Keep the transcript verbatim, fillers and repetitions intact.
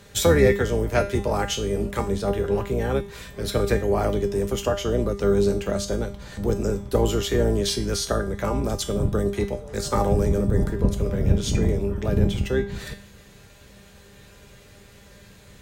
It's thirty acres, and we've had people actually in companies out here looking at it. It's going to take a while to get the infrastructure in, but there is interest in it. When the dozers here and you see this starting to come, that's going to bring people. It's not only going to bring people, it's going to bring industry and light industry.